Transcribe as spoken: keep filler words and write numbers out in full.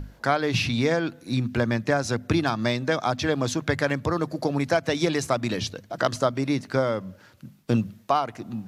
cale și el implementează prin amendă acele măsuri pe care împreună cu comunitatea el le stabilește. Dacă am stabilit că în parc